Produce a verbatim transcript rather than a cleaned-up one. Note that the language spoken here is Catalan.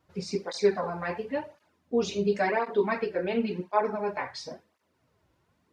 participació telemàtica us indicarà automàticament l'import de la taxa.